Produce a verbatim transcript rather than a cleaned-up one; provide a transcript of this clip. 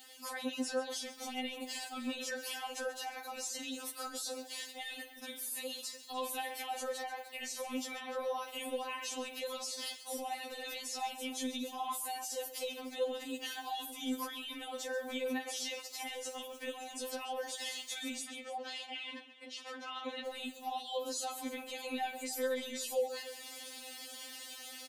Iranians are actually planning a major counterattack on the city of Kherson, and the fate of that counterattack is going to matter a lot. It will actually give us quite a bit of insight into the offensive capability of the Iranian military. We have shipped tens of billions of dollars to these people, and predominantly all of the stuff we've been giving them is very useful.